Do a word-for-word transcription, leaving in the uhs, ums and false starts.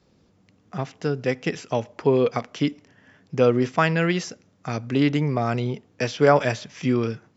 After decades of poor upkeep the refineries are bleeding money as well as fuel